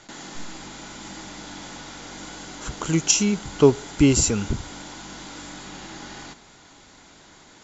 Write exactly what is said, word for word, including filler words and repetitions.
включи топ песен